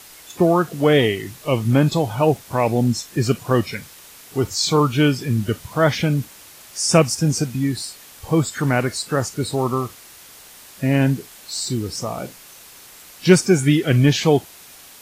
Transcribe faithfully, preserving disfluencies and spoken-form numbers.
historic wave of mental health problems is approaching, with surges in depression, substance abuse, post-traumatic stress disorder, and suicide. Just as the initial